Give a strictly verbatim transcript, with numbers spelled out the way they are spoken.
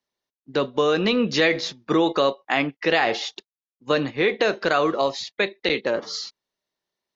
The burning jets broke up and crashed; one hit a crowd of spectators.